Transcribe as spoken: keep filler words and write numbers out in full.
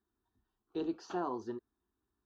It excels in